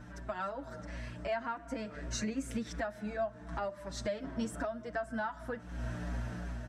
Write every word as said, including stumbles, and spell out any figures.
braucht. Er hatte schließlich dafür auch Verständnis, konnte das nachvollziehen.